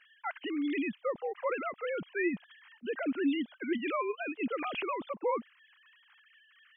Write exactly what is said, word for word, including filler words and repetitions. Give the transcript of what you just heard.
Acting Minister for Foreign Affairs says the country needs regional and international support.